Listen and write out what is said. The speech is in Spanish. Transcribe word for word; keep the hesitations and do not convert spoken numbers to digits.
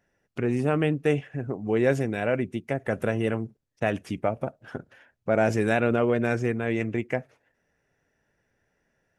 Precisamente voy a cenar ahorita. Acá trajeron salchipapa para cenar una buena cena bien rica.